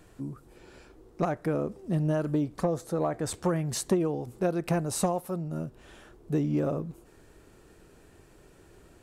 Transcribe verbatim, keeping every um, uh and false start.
like a, and that'll be close to like a spring steel. That'll kind of soften the the uh,